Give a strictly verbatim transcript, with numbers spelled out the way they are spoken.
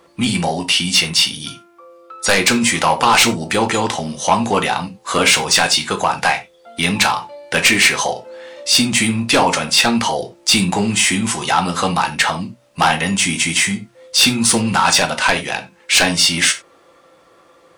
密谋提前起义。在争取到八十五标标统黄国梁和手下几个管带、营长的支持后，新军调转枪头进攻巡抚衙门和满城、满人聚居区，轻松拿下了太原、山西。